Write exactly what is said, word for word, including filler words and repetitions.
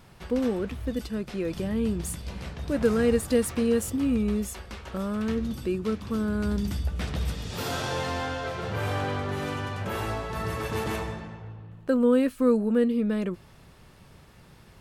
board for the Tokyo Games. With the latest S B S News, I'm Biwa Kwan. The lawyer for a woman who made a